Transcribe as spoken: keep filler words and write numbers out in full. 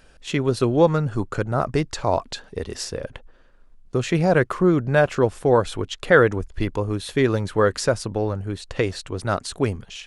She was a woman who could not be taught, it is said, though she had a crude natural force which carried with people whose feelings were accessible and whose taste was not squeamish.